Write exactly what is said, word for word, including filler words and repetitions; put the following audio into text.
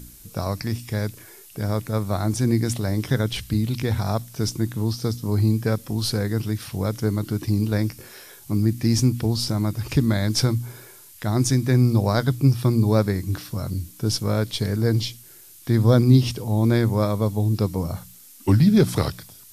Tauglichkeit. Der hat ein wahnsinniges Lenkradspiel gehabt, dass du nicht gewusst hast, wohin der Bus eigentlich fährt, wenn man dorthin lenkt. Und mit diesem Bus sind wir dann gemeinsam ganz in den Norden von Norwegen gefahren. Das war eine Challenge, die war nicht ohne, war aber wunderbar. Olivia fragt,